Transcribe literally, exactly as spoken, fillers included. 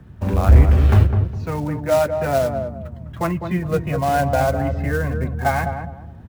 So we've got uh, twenty-two lithium-ion batteries here in a big pack.